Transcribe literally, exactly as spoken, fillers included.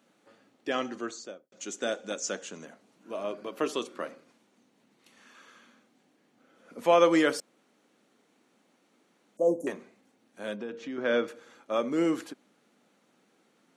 down to verse seven. Just that, that section there. Uh, but first let's pray. Father, we are spoken, and that you have uh, moved